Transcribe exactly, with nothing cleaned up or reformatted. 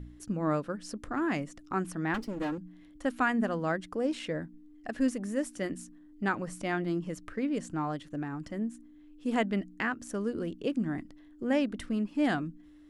was moreover surprised, on surmounting them, to find that a large glacier, of whose existence, notwithstanding his previous knowledge of the mountains, he had been absolutely ignorant, lay between him